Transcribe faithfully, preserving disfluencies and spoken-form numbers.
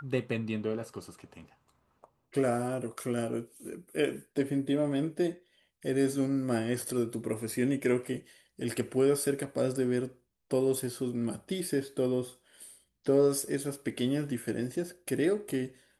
dependiendo de las cosas que tenga. Claro, claro. Eh, eh, definitivamente eres un maestro de tu profesión y creo que el que pueda ser capaz de ver todos esos matices, todos, todas esas pequeñas diferencias, creo que